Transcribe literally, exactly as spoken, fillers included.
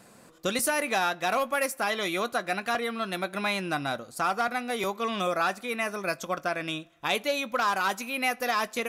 తొలిసారిగా గర్వపడే స్థాయిలో యువత ఘనకార్యంలో నిమగ్నమైందన్నారు. సాధారణంగా యువకులను రాజకీయ నేతలు రెచ్చగొడతారని, అయితే ఇప్పుడు ఆ రాజకీయ నేతలే ఆశ్చర్య